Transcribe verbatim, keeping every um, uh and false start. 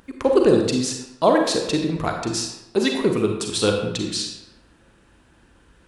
Probabilities are accepted in practice as equivalent to certainties.